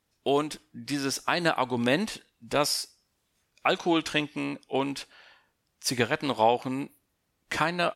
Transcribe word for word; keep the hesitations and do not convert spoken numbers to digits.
Und dieses eine Argument, dass Alkohol trinken und Zigaretten rauchen keine